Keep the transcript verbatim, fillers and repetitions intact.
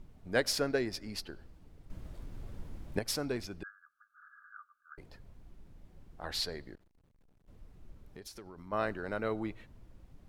Next Sunday is Easter. Next Sunday is the day we celebrate our Savior. It's the reminder, and I know we